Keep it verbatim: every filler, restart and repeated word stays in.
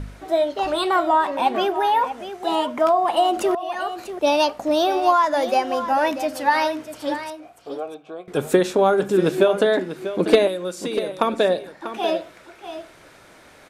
They clean a lot everywhere. They go into it. Then they clean water. Then we go into try and taste. We're gonna drink the fish water through the filter. Okay, let's see it. Pump it. Okay.